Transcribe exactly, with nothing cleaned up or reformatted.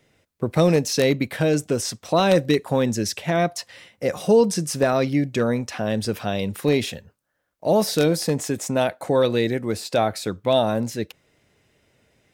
Proponents say because the supply of Bitcoins is capped, it holds its value during times of high inflation. Also, since it's not correlated with stocks or bonds, it